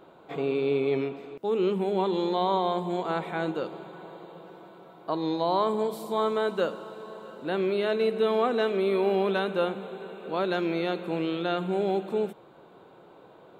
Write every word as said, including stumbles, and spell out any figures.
قل هو الله أحد الله الصمد لم يلد ولم يولد ولم يكن له كفوا